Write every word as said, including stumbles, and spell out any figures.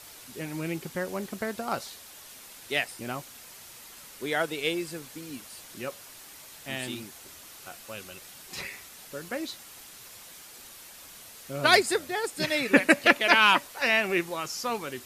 and when compared when compared to us. Yes. You know? We are the A's of B's. Yep. And uh, wait a minute. Third base? Oh. Dice of Destiny! Let's kick it off. And we've lost so many